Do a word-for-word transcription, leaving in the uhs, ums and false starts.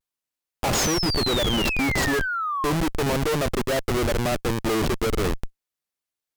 A seguito dell'armistizio, egli comandò una brigata dell'armata inglese del re.